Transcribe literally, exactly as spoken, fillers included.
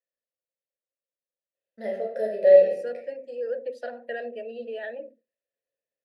هيفكّر يضايقِك. بالضبط، أنتِ قُلتِ بصراحة كلام جميل يعني.